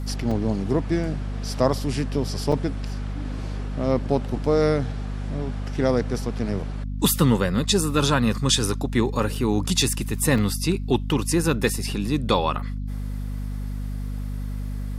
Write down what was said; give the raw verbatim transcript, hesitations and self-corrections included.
ски мобилни групи, стар служител с опит, подкупа е от хиляда и петстотин евро. Установено е, че задържаният мъж е закупил археологическите ценности от Турция за десет хиляди долара.